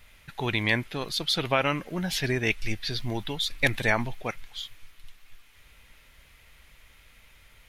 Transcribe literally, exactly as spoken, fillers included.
Tras el descubrimiento se observaron una serie de eclipses mutuos entre ambos cuerpos.